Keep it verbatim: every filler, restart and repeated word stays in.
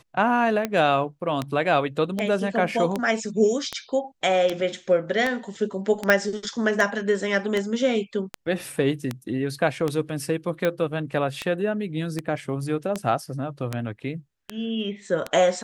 Ah, legal. Pronto, legal. E todo mundo Aí desenha fica um pouco cachorro. mais rústico, é, em vez de pôr branco, fica um pouco mais rústico, mas dá para desenhar do mesmo jeito. Perfeito. E, e os cachorros eu pensei porque eu tô vendo que ela é cheia de amiguinhos e cachorros de outras raças, né? Eu tô vendo aqui. Isso, é